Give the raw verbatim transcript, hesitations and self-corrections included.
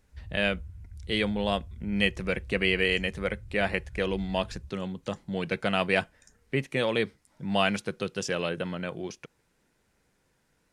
Ei ole mulla networkia, V V E-networkia hetken ollut maksettuna, mutta muita kanavia pitkin oli mainostettu, että siellä oli tämmöinen uusi